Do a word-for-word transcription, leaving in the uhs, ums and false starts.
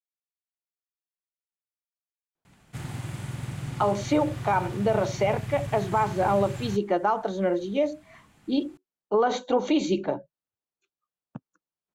El seu camp de recerca es basa en la física d'altes energies i l'astrofísica.